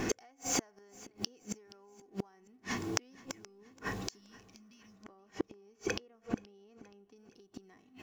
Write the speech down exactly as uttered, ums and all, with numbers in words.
S seven eight zero one three two G and date of birth is eighth of May nineteen eighty-nine.